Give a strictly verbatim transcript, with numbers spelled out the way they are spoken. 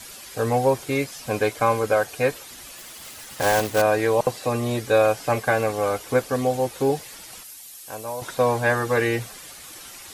removal keys, and they come with our kit. And uh, you'll also need uh, some kind of a clip removal tool. And also everybody